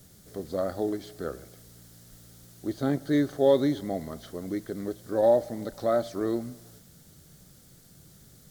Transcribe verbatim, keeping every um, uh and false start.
of thy Holy Spirit. We thank thee for these moments when we can withdraw from the classroom